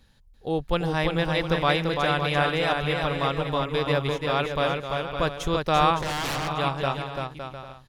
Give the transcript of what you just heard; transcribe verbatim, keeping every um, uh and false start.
Oppenheimer ने तबाही मचाने वाले अपने परमाणु बम दे आविष्कार पर पछतावा जाहिर कीता।